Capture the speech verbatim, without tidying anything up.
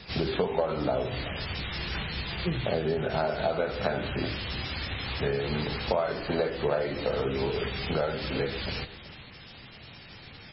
the so-called love, as in other countries, then boys select white or girls select